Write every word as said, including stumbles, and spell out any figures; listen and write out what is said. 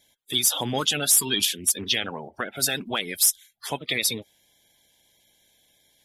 These homogeneous solutions in general represent waves propagating